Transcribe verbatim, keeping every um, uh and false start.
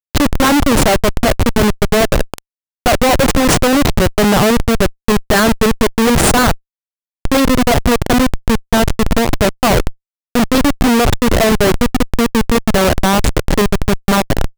She planned himself as touching him together, but what was the astonishment when the uncle had been down into being sad, pleading that he had come into his house to not their fault, and pleaded him not to end their difficulties even though at last it seemed his mother.